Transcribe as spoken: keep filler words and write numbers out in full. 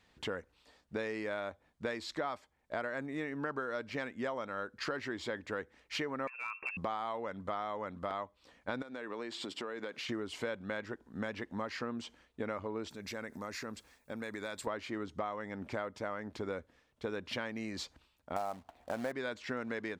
They uh, they scoff at her. And you remember uh, Janet Yellen, our Treasury Secretary, she went over bow and bow and bow. And then they released a story that she was fed magic magic mushrooms, you know, hallucinogenic mushrooms. And maybe that's why she was bowing and kowtowing to the to the Chinese. Um, and maybe that's true, and maybe it's